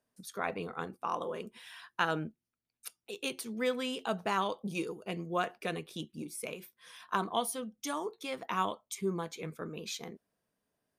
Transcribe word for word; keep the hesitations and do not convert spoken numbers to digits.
subscribing or unfollowing. Um, It's really about you and what's going to keep you safe. Um, also, don't give out too much information.